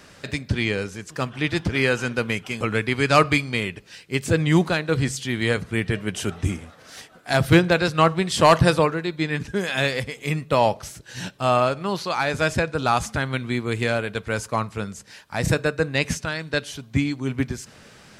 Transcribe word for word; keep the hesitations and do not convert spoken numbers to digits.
I think three years. It's completed three years in the making already without being made. It's a new kind of history we have created with Shuddhi. A film that has not been shot has already been in, uh, in talks. Uh, no, so as I said the last time when we were here at a press conference, I said that the next time that Shuddhi will be discussed,